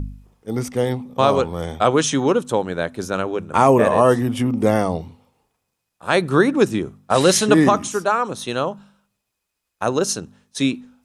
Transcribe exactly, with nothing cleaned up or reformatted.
in this game? Well, oh, I would, man. I wish you would have told me that because then I wouldn't have I would have argued you down. I agreed with you. I listened Jeez. to Puckstradamus, you know. I listened. See,